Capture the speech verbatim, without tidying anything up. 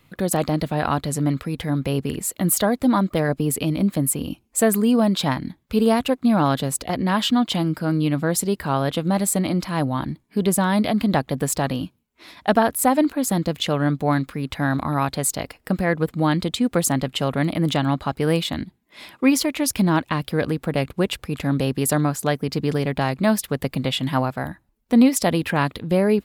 Doctors identify autism in preterm babies and start them on therapies in infancy, says Li-Wen Chen, pediatric neurologist at National Cheng Kung University College of Medicine in Taiwan, who designed and conducted the study. About seven percent of children born preterm are autistic, compared with one to two percent of children in the general population. Researchers cannot accurately predict which preterm babies are most likely to be later diagnosed with the condition, however. The new study tracked very